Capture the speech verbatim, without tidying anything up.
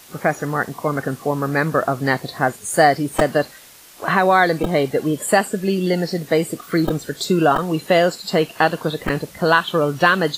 Professor Martin Cormacan, former member of NPHET, has said. He said that how Ireland behaved, that we excessively limited basic freedoms for too long. We failed to take adequate account of collateral damage